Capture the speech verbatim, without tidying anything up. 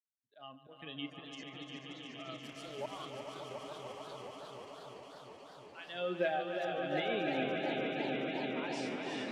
Um, working in youth ministry uh, for so long. I know that for me,